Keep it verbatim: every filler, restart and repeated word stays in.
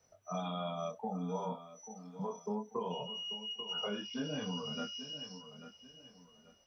あ今後、もっともっと計り知れないものになってないものになってないものになって